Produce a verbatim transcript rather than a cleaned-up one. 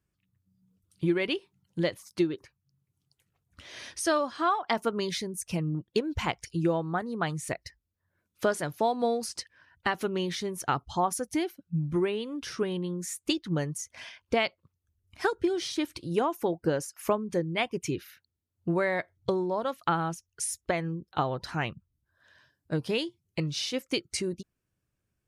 You ready? Let's do it. So, how affirmations can impact your money mindset? First and foremost, affirmations are positive, brain-training statements that help you shift your focus from the negative, where a lot of us spend our time, okay, and shift it to the